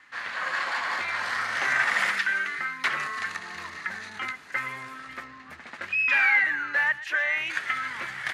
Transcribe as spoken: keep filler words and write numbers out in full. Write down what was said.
Driving that train.